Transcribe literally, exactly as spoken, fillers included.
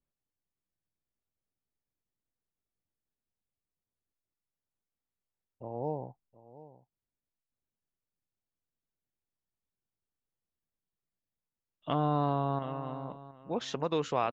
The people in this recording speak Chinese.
哦，嗯，我什么都刷，